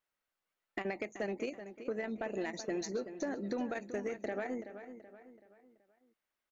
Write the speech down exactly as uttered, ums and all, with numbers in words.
En aquest sentit, podem parlar, sens dubte, d'un vertader treball